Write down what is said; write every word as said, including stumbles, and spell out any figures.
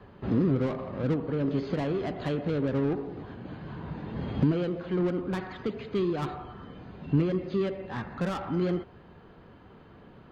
รูปเรียนจิตใสอัตไทยเพวรูปเมียนคลวนดัดติกตีอ่ะเมียนเจี๊ยบอ่ะกระเมียน